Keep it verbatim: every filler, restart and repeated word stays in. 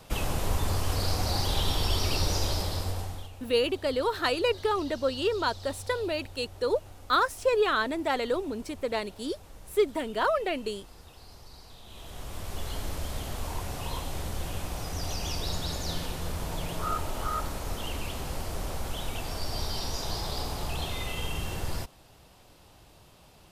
వేడుకలో హైలైట్గా ఉండబోయే మా కస్టమ్ మేడ్ కేక్తో ఆశ్చర్య ఆనందాలలో ముంచెత్తడానికి సిద్ధంగా ఉండండి.